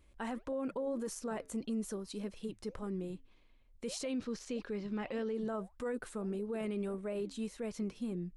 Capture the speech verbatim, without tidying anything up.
I have borne all the slights and insults you have heaped upon me. The shameful secret of my early love broke from me when, in your rage, you threatened him.